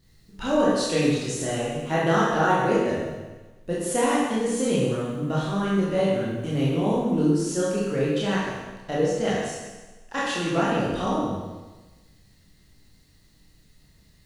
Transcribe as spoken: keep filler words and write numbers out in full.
The poet, strange to say, had not died with them, but sat in the sitting room behind the bedroom in a long, loose, silky gray jacket at his desk, actually writing a poem.